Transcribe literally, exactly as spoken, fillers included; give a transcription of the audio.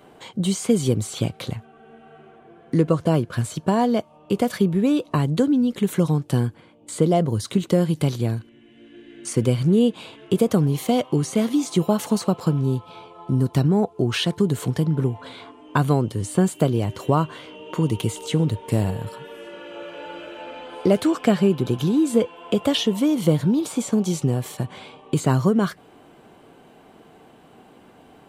du seizième siècle. Le portail principal est attribué à Dominique le Florentin, célèbre sculpteur italien. Ce dernier était en effet au service du roi François Ier, notamment au château de Fontainebleau, avant de s'installer à Troyes pour des questions de chœur. La tour carrée de l'église est achevée vers mille six cent dix-neuf et sa remarque